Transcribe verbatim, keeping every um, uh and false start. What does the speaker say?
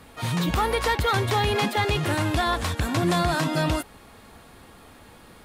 Chikonde cha choncho ine chanikanga amuna wanga